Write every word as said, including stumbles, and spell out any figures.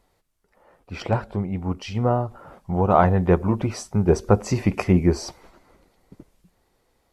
Die Schlacht um Iwo Jima wurde eine der blutigsten des Pazifikkrieges.